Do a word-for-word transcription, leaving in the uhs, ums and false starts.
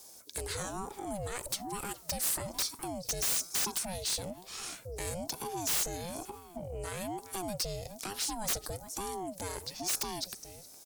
and how we might react different in this situation, and his uh, nine energy actually was a good thing that he stayed.